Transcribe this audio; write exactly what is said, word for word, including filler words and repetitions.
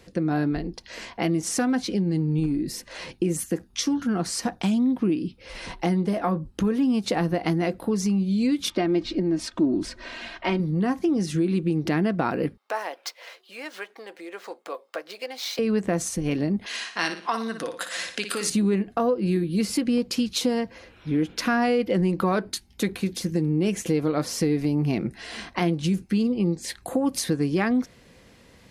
at the moment, and it's so much in the news, is the children are so angry and they are bullying each other and they're causing huge damage in the schools, and nothing is really being done about it. But you have written a beautiful book, but you're going to share with us, Helen, um, on the book, because you were oh you used to be a teacher, you retired, and then God took you to the next level of serving him, and you've been in courts with the young